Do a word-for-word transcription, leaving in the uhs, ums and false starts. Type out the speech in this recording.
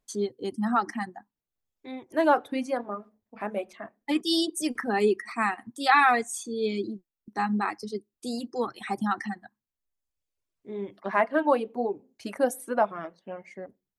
期，也挺好看的。嗯，那个推荐吗？我还没看。哎，第一季可以看，第二期一般吧，就是第一部还挺好看的。嗯，我还看过一部皮克斯的，好像是